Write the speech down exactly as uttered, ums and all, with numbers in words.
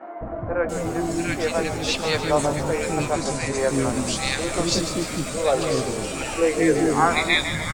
Rodziny śmieją, przyjemną, przyjemną.